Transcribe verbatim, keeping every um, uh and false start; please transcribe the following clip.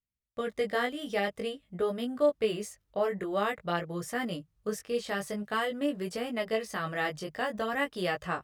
पुर्तगाली यात्री Domingo Paes और डुआर्ट बारबोसा ने उसके शासनकाल में विजयनगर साम्राज्य का दौरा किया था।